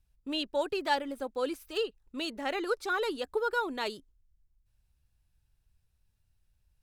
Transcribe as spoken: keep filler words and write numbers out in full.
మీ పోటీదారులతో పోలిస్తే మీ ధరలు చాలా ఎక్కువగా ఉన్నాయి.